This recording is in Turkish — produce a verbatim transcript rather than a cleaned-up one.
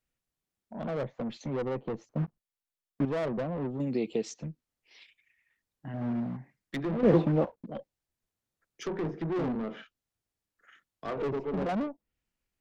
Ona başlamıştım. Yarıda kestim. Güzeldi ama uzun diye kestim. Ee, bir de evet, çok, şimdi... çok eski değil onlar. Artık